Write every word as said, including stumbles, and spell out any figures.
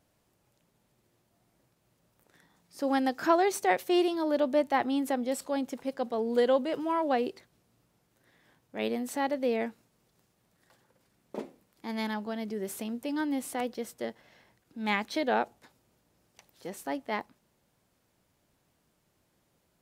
So when the colors start fading a little bit, that means I'm just going to pick up a little bit more white right inside of there. And then I'm going to do the same thing on this side just to match it up, just like that.